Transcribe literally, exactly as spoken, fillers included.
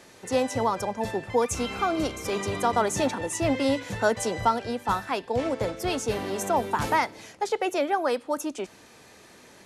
今天前往总统府坡七抗议，随即遭到了现场的宪兵和警方依妨害公务等罪嫌移送法办。但是北检认为坡七只